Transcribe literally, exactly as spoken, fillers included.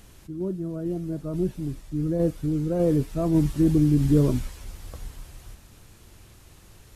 Сегодня военная промышленность является в Израиле самым прибыльным делом.